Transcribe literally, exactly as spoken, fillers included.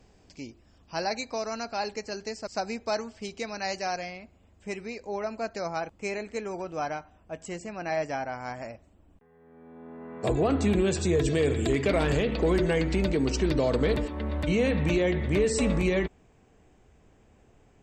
की। हालांकि कोरोना काल के चलते सभी पर्व फीके मनाए जा रहे हैं, फिर भी ओणम का त्योहार केरल के लोगों द्वारा अच्छे से मनाया जा रहा है। भगवंत यूनिवर्सिटी अजमेर लेकर आए हैं कोविड नाइन्टीन के मुश्किल दौर में बीए, बीएड, बीएससी, बीएड